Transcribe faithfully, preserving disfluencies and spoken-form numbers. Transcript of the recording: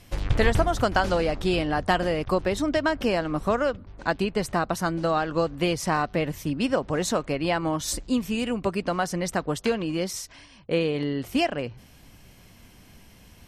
Te lo estamos contando hoy aquí en la tarde de COPE. Es un tema que a lo mejor a ti te está pasando algo desapercibido. Por eso queríamos incidir un poquito más en esta cuestión y es el cierre.